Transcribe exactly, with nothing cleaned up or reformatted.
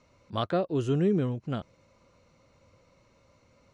म्हाका अजूनय मेळूंक ना.